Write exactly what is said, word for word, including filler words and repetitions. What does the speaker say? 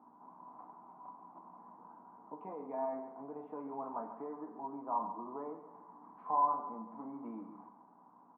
Okay guys, I'm going to show you one of my favorite movies on Blu-ray, Tron in three D.